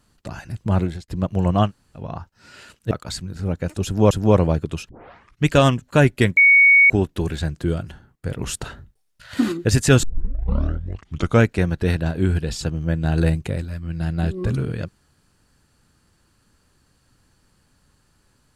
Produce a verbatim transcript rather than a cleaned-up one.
tai että mahdollisesti mä, mulla on annettavaa. Takaisin rakentuu se vuorovaikutus, mikä on kaikkien kulttuurisen työn perusta. Hmm. Ja sitten se on, mutta kaikkea me tehdään yhdessä, me mennään lenkeille ja me mennään näyttelyyn. Ja